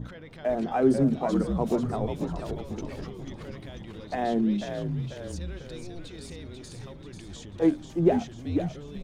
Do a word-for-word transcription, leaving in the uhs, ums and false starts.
and I was in Department of Public Health. And, and uh, yeah, yeah.